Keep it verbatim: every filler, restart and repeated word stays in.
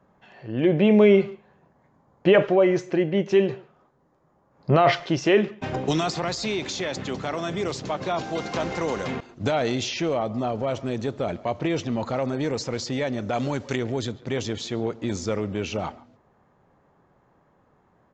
Любимый пеплоистребитель наш кисель. У нас в России, к счастью, коронавирус пока под контролем. Да, и еще одна важная деталь. По-прежнему коронавирус россияне домой привозят прежде всего из-за рубежа.